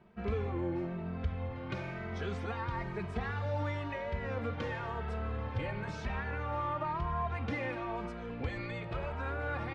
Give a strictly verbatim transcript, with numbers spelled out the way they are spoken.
blue, just like the tower we never built in the shadow of all the guilt. When the other